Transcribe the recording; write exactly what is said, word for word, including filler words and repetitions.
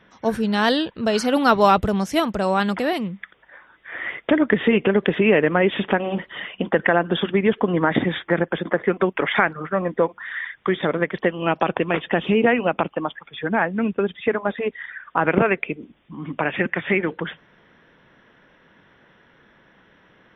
ao final vai ser unha boa promoción para o ano que ven. Claro que sí, claro que sí. Ademais están intercalando esos vídeos con imaxes de representación de outros anos, non? Entón, pois a verdade é que ten unha parte máis caseira e unha parte máis profesional, non? Entón fixeron así, a verdade é que para ser caseiro, pois